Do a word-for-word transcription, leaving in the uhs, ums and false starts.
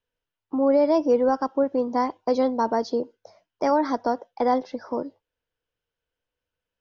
মূৰেৰে গেৰুৱা কাপোৰ পিন্ধা এজন বাবাজী, তেওঁৰ হাতত এডাল ত্ৰিশূল।